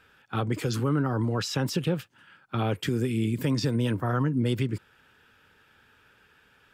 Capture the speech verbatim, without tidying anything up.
uh, because women are more sensitive uh, to the things in the environment, maybe because